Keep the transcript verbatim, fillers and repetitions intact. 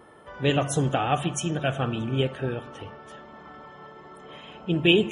weil er zum David seiner Familie gehört hat. In Bethlehem